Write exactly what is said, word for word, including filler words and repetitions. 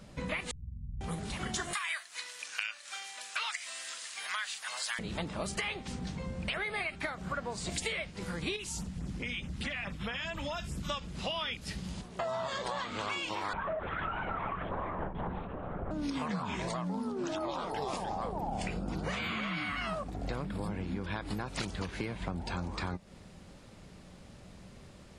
That's room temperature fire. Huh? Look, the marshmallows aren't even toasting. They remain at comfortable sixty-eight degrees. Egad, man, what's the point? Don't worry, you have nothing to fear from Tung Tung.